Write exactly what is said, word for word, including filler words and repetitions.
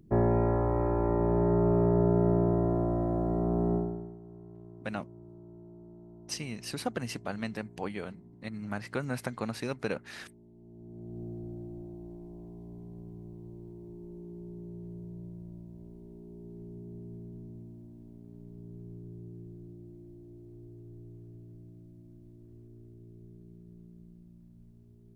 Bueno, sí, se usa principalmente en pollo. En, en mariscos no es tan conocido, pero